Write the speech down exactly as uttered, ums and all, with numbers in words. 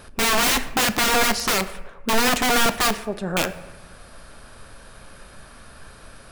My wife, my family are safe. We want to remain faithful to her.